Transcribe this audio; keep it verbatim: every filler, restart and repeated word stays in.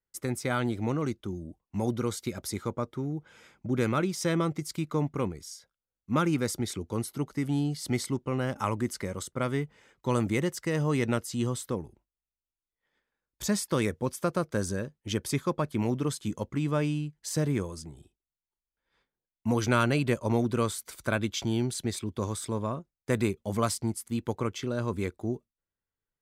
existenciálních monolitů, moudrosti a psychopatů bude malý sémantický kompromis. Malý ve smyslu konstruktivní, smysluplné a logické rozpravy kolem vědeckého jednacího stolu. Přesto je podstata teze, že psychopati moudrostí oplývají, seriózní. Možná nejde o moudrost v tradičním smyslu toho slova, tedy o vlastnictví pokročilého věku,